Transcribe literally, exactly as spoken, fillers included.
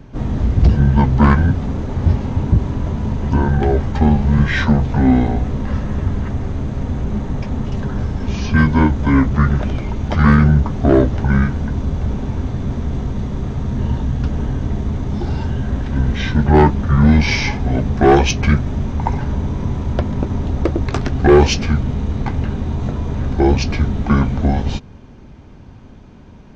in the bin. Then after we should uh, see that they've been cleaned properly. You should not use uh, plastic, plastic, plastic papers.